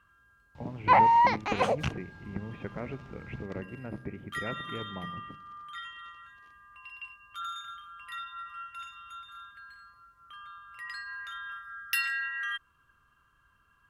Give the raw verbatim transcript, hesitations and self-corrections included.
Он живет в границе, и ему все кажется, что враги нас перехитрят и обманут.